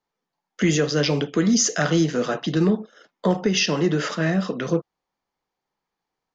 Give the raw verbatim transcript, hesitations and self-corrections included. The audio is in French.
Plusieurs agents de police arrivent rapidement, empêchant les deux frères de reprendre.